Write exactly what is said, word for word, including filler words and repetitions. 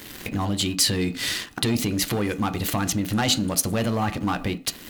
technology to do things for you. It might be to find some information. What's the weather like? It might be to